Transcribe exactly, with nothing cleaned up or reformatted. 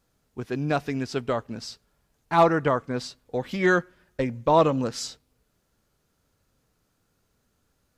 with the nothingness of darkness, outer darkness, or here, a bottomless